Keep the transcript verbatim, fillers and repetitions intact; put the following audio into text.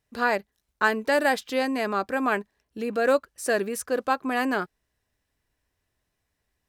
भायर आंतरराष्ट्रीय नेमाप्रमाण लिबरोक सर्व्हीस करपाक मेळना.